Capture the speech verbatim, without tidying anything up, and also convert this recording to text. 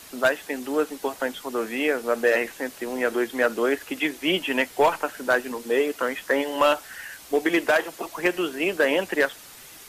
cidade tem duas importantes rodovias, a B R cento e um e a duzentos e sessenta e dois, que divide, né, corta a cidade no meio, então a gente tem uma mobilidade um pouco reduzida entre as